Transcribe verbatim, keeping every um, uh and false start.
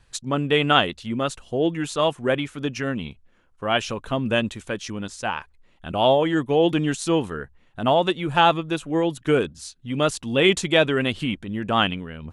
Monday night you must hold yourself ready for the journey, for I shall come then to fetch you in a sack, and all your gold and your silver, and all that you have of this world's goods, you must lay together in a heap in your dining room.